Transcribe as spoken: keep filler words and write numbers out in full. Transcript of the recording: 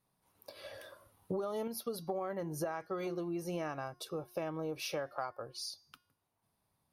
Williams was born in Zachary, Louisiana, to a family of sharecroppers.